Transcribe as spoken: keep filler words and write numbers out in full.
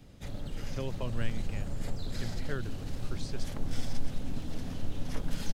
The telephone rang again, imperatively, persistently.